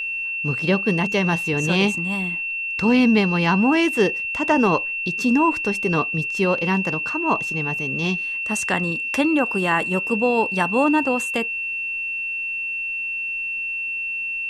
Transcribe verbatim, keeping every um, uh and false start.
無気力になっちゃいますよね。そうですね。陶淵明もやむを得ずただの一農夫としての道を選んだのかもしれませんね。確かに権力や欲望、野望などを捨て